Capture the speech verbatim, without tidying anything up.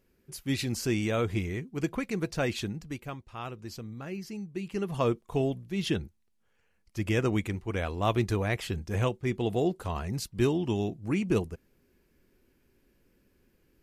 It's Vision C E O here with a quick invitation to become part of this amazing beacon of hope called Vision. Together we can put our love into action to help people of all kinds build or rebuild them.